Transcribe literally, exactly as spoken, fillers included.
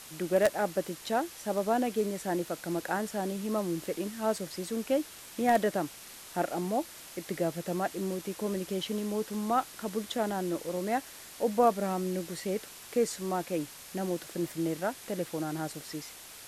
Dugara dhaabbatichaa sababa nageenya isaaniif akka maqaan isaanii himamuun fedhin haasofsiisuun kee ni yaadatama. Har'a immoo itti gaafatamaa dhimmoota kominikeeshinii mootummaa kabulchaa naannoo Oromiyaa obbo Abrahaam Nuguseetu keessummaa keenya namoota Finfinneerraa telefoonaan haasofsiise.